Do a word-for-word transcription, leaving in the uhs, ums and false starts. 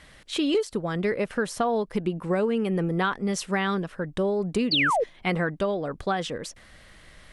She used to wonder if her soul could be growing in the monotonous round of her dull duties and her duller pleasures.